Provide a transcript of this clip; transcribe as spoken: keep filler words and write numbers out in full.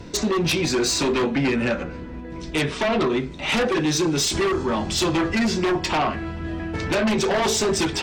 in Jesus, so they'll be in heaven. And finally, heaven is in the spirit realm, so there is no time. That means all sense of